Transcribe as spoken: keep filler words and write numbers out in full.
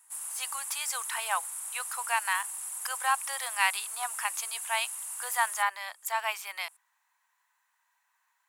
जिगुथि जौथायाव यक्षगानआ गोब्राब दोरोङारि नेमखान्थिनिफ्राय गोजान जानो जागायजेनो।